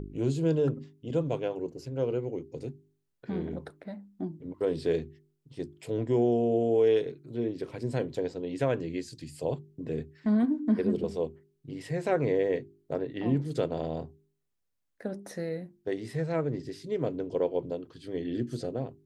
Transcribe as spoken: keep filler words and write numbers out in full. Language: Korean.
요즘에는 이런 방향으로도 생각을 해보고 있거든. 응, 그 어떻게? 응, 물론 이제 이게 종교를 이제 가진 사람 입장에서는 이상한 얘기일 수도 있어. 근데 응, 예를 들어서 이 세상에 나는 어, 일부잖아. 그렇지. 그러니까 이 세상은 이제 신이 만든 거라고 하면 나는 그 중에 일부잖아.